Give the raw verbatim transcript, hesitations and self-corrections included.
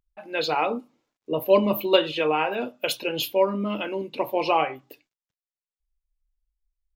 En l'estat nasal, la forma flagel·lada es transforma en un trofozoide.